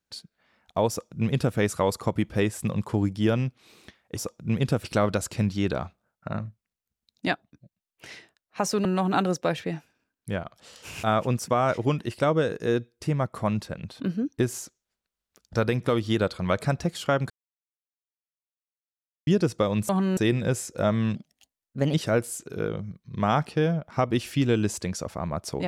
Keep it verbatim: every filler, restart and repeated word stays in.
aus dem Interface raus copy-pasten und korrigieren. Ich, im Interface, ich glaube, das kennt jeder. Ja. ja. Hast du noch ein anderes Beispiel? Ja, äh, und zwar rund, ich glaube, äh, Thema Content mhm. ist, da denkt, glaube ich, jeder dran, weil kann Text schreiben, wir das bei uns sehen ist, ähm, wenn ich als äh, Marke habe ich viele Listings auf Amazon. Ja.